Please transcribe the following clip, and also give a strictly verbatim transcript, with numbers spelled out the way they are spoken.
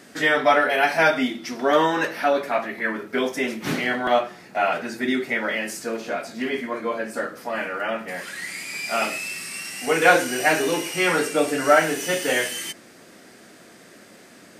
Jam Butter, and I have the drone helicopter here with a built-in camera, uh, this video camera and still shot. So Jimmy, if you want to go ahead and start flying it around here. Um, what it does is it has a little camera that's built in right in the tip there.